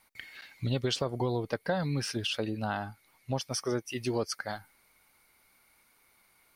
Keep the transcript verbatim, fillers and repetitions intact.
Мне пришла в голову такая мысль шальная, можно сказать, идиотская.